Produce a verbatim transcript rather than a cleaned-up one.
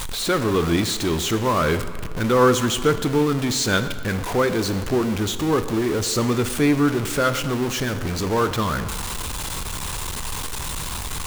Several of these still survive, and are as respectable in descent and quite as important historically as some of the favored and fashionable champions of our time.